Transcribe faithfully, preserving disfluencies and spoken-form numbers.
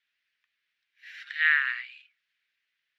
Vrij.